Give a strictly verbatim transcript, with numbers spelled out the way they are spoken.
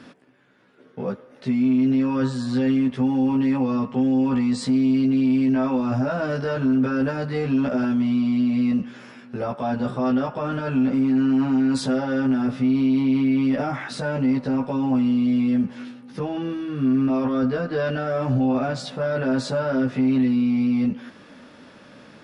والتين والزيتون وطور سينين وهذا البلد الأمين لقد خلقنا الإنسان في أحسن تقويم ثم رددناه أسفل سافلين